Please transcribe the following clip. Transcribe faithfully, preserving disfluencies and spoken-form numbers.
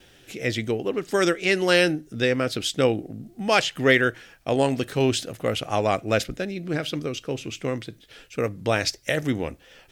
As you go a little bit further inland, the amounts of snow much greater. Along the coast, of course, a lot less. But then you have some of those coastal storms that sort of blast everyone.